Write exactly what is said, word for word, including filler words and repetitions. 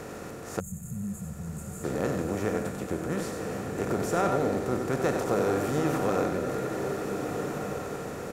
de bouger un tout petit peu plus. Et comme ça, bon, on peut peut-être vivre